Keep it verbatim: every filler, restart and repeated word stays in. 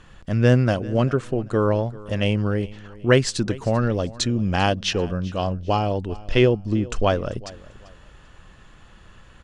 And then that wonderful girl and Amory raced to the corner like two mad children gone wild with pale blue twilight.